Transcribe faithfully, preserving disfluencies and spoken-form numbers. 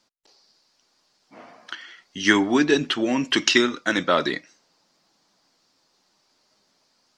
You wouldn't want to kill anybody.